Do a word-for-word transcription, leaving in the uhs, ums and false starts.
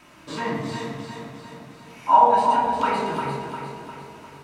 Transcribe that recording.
All this took place to